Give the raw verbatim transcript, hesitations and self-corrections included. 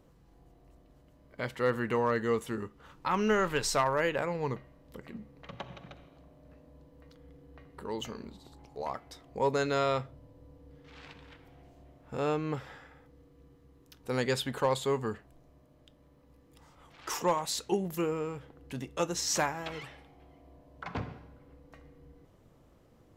After every door I go through. I'm nervous, alright? I don't want to fucking... Girls' room is locked. Well then, uh... Um... Then I guess we cross over. Cross over to the other side.